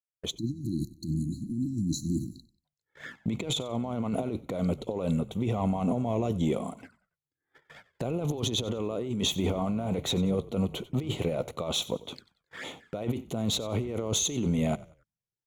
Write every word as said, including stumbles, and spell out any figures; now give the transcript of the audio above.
Mikä saa maailman älykkäimmät olennot vihaamaan omaa lajiaan? Tällä vuosisadalla ihmisviha on nähdäkseni ottanut vihreät kasvot. Päivittäin saa hieroa silmiä